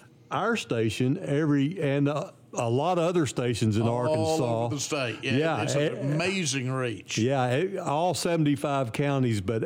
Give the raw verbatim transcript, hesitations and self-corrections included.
Our station, every and uh, a lot of other stations in all Arkansas. All over the state. Yeah, yeah, it's an amazing reach. Yeah, all seventy-five counties, but